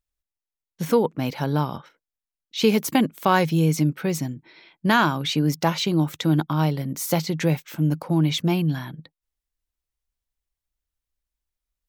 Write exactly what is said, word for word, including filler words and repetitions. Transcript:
The thought made her laugh. She had spent five years in prison. Now she was dashing off to an island set adrift from the Cornish mainland.